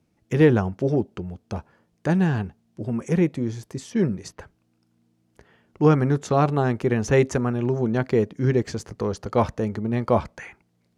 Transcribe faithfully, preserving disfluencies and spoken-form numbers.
Edellä on puhuttu, mutta tänään puhumme erityisesti synnistä. Luemme nyt saarnaajan kirjan seitsemännen luvun jakeet yhdeksästoista kaksikymmentäkaksi.